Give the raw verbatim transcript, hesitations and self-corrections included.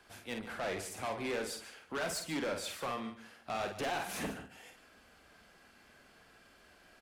in Christ, how he has rescued us from uh, death